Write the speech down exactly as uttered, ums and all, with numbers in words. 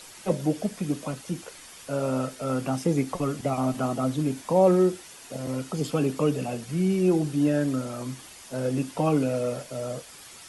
il y a beaucoup plus de pratiques euh, euh, dans ces écoles, dans, dans, dans une école, euh, que ce soit l'école de la vie ou bien euh, euh, l'école euh, euh,